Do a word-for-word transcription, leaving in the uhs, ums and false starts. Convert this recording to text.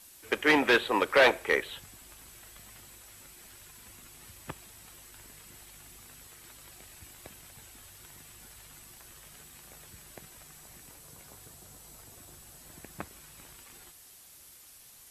Between this and the crankcase.